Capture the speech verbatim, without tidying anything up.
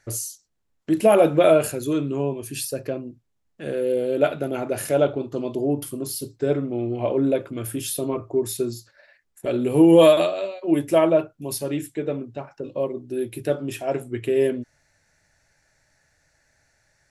بس بيطلع لك بقى خازوق ان هو مفيش سكن. آه لا ده انا هدخلك وانت مضغوط في نص الترم، وهقول لك مفيش سمر كورسز. فاللي هو ويطلع لك مصاريف كده من تحت الارض، كتاب مش عارف بكام.